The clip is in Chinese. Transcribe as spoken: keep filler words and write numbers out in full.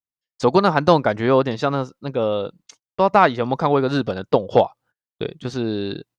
走过那涵洞，感觉有点像那那个，不知道大家以前有没有看过一个日本的动画，对，就是